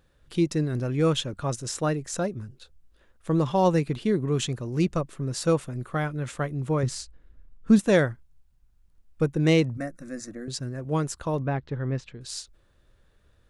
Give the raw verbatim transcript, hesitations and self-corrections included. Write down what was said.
Keaton and Alyosha caused a slight excitement. From the hall they could hear Grushenka leap up from the sofa and cry out in a frightened voice, "Who's there?" But the maid met the visitors and at once called back to her mistress.